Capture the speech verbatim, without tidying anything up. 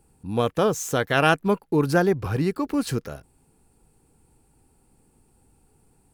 म त सकारात्मक ऊर्जाले भरिएको पो छु त।